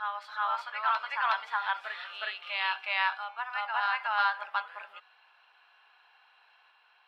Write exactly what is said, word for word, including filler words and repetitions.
haus haus tapi kalau tapi kalau misalkan pergi pergi kayak kayak apa namanya ke tempat tempat